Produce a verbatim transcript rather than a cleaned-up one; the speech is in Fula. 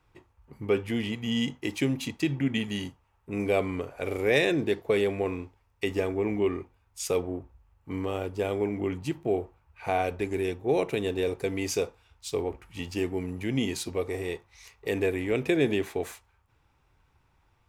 bajjuji ɗi e comci tedduɗi ɗi ngam rende koye mon e jangol ngol, sabu ma jangol ngol jippo ha degré goto ñande alkamisa so waktuji jeegom juni e subaka he. E nder yontere nde fof